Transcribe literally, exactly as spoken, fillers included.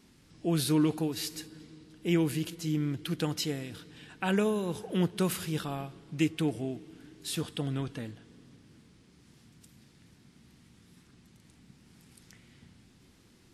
aux holocaustes et aux victimes tout entières. Alors on t'offrira des taureaux sur ton autel.